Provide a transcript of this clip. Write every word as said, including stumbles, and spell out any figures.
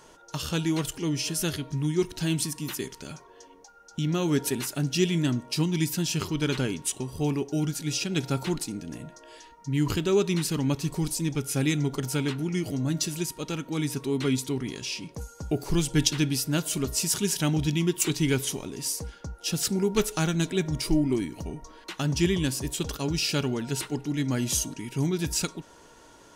ახალი ვარსკვლავის შესახებ New York Times-ის კი წერდა. იმავე წელს ანჯელინამ ჯონ ლისთან შეხვედრა დაიწყო, ხოლო ორი წლის შემდეგ დაქორწინდნენ. მიუხედავად იმისა, რომ მათი ქორწინება ძალიან მოკრძალებული იყო, მან შეძლეს პატარა კვალის დატოვება ისტორიაში. ოქროს ბეჭდების ნაცვლად სისხლის რამოდენიმე წვეთი გაცვალეს. ჩაცმულობაც არანაკლებ უჩვეულო იყო. ანჯელინას ეცვა ტყავის შარვალი და სპორტული მაისური, რომელზეც საკუთარ